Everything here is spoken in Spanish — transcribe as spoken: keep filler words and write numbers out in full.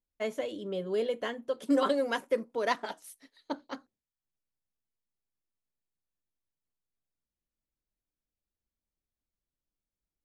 esa y me duele tanto que no hagan más temporadas.